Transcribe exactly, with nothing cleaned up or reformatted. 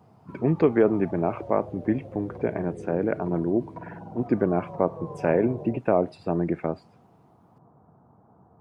Mitunter werden die benachbarten Bildpunkte einer Zeile analog und die benachbarten Zeilen digital zusammengefasst.